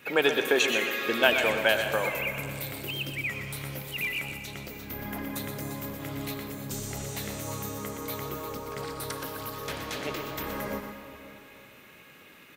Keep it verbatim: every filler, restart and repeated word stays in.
Committed to fishermen, the Nitro and Bass Pro.